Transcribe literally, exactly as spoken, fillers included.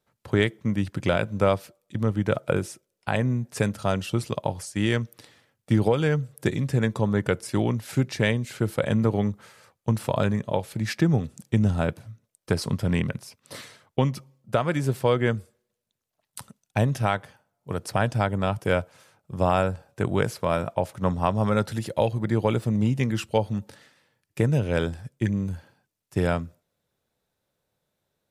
Projekten, die ich begleiten darf, immer wieder als einen zentralen Schlüssel auch sehe. Die Rolle der internen Kommunikation für Change, für Veränderung und vor allen Dingen auch für die Stimmung innerhalb des Unternehmens. Und da wir diese Folge einen Tag oder zwei Tage nach der Wahl, der U S-Wahl aufgenommen haben, haben wir natürlich auch über die Rolle von Medien gesprochen, generell in der